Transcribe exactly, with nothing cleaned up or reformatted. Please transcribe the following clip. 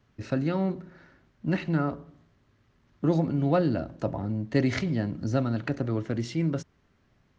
فاليوم نحن رغم أنه ولا طبعا تاريخيا زمن الكتبة والفارسيين، بس